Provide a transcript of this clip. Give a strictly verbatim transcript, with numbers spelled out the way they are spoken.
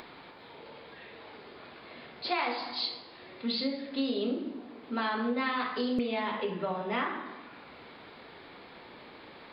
Cześć, wszystkim. Mam na imię Iwona.